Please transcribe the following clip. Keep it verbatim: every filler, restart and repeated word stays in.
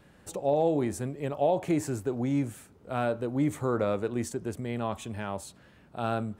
Always, in, in all cases that we've, uh, that we've heard of, at least at this main auction house, um,